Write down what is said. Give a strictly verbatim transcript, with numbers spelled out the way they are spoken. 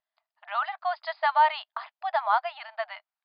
Roller coaster சவாரி அற்புதமாக இருந்தது.